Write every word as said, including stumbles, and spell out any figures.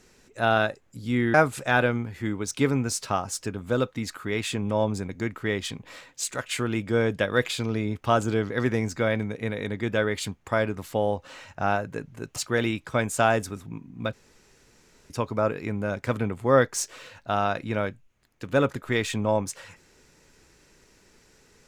Uh, you have Adam, who was given this task to develop these creation norms in a good creation, structurally good, directionally positive, everything's going in the, in, a, in a good direction prior to the fall. Uh, the, the task really coincides with much we talk about it in the Covenant of Works. Uh, you know, develop the creation norms.